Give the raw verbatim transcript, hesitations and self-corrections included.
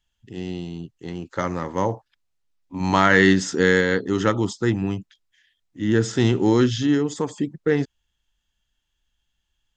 em, em carnaval, mas é, eu já gostei muito. E assim, hoje eu só fico pensando